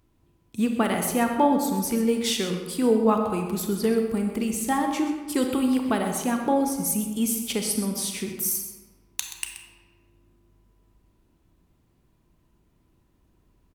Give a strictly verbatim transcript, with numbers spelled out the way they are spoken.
Yípadà sí apá ọ̀tún sí Lakeshore kí o wakọ̀ ibùsọ̀ zero point three ṣáájú kí o tó yípadà sí apá òsì sí East Chestnut Street.